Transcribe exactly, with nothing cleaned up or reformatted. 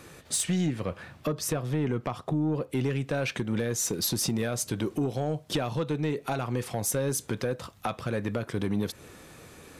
Suivre, observer le parcours et l'héritage que nous laisse ce cinéaste de haut rang qui a redonné à l'armée française, peut-être après la débâcle de mille neuf cent